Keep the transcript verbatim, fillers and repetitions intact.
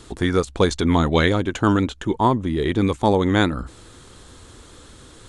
difficulty thus placed in my way I determined to obviate in the following manner.